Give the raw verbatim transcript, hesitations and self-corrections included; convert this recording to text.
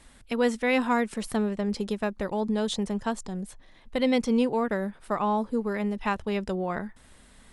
It was very hard for some of them to give up their old notions and customs, but it meant a new order for all who were in the pathway of the war.